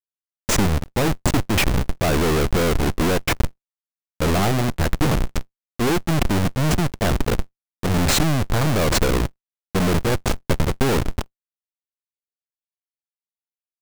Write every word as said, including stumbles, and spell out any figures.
White superficial by way of variable direction. The line at one will open to an easy chamfer, and we soon found ourselves in the depths of the void.